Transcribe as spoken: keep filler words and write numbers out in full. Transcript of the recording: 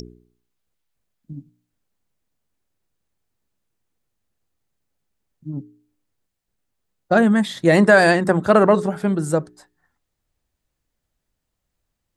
مم. مم. طيب ماشي، يعني انت انت مقرر برضه تروح فين بالظبط؟